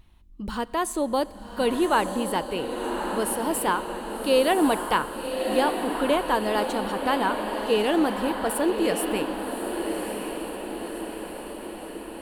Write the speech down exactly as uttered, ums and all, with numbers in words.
भातासोबत कढी वाढली जाते व सहसा केरळ मट्टा या उकड्या तांदळाच्या भाताला केरळमध्ये पसंती असते.